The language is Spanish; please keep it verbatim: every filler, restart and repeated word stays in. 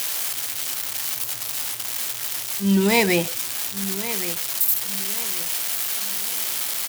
nueve, nueve, nueve.